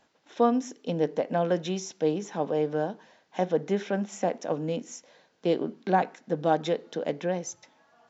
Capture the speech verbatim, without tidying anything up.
firms in the technology space however have A different set of needs they would like the budget to address